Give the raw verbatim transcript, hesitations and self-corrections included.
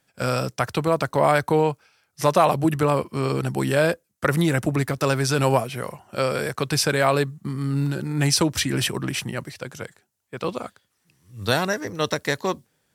tak to byla taková jako Zlatá labuť byla, nebo je první republika televize Nova, že jo. Jako ty seriály nejsou příliš odlišný, abych tak řekl. Je to tak? No já nevím, no tak jako